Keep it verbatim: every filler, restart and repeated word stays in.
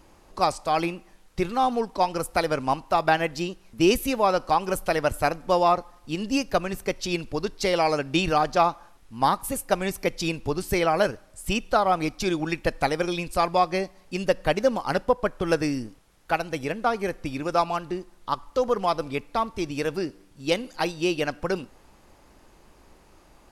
க ஸ்டாலின், திரிணாமுல் காங்கிரஸ் தலைவர் மம்தா பானர்ஜி, தேசியவாத காங்கிரஸ் தலைவர் சரத்பவார், இந்திய கம்யூனிஸ்ட் கட்சியின் பொதுச் செயலாளர் டி ராஜா, மார்க்சிஸ்ட் கம்யூனிஸ்ட் கட்சியின் பொதுச் செயலாளர் சீதாராம் யெச்சூரி உள்ளிட்ட தலைவர்களின் சார்பாக இந்த கடிதம் அனுப்பப்பட்டுள்ளது. கடந்த இரண்டாயிரத்தி இருபதாம் ஆண்டு அக்டோபர் மாதம் எட்டாம் தேதி இரவு என் ஐ ஏ எனப்படும்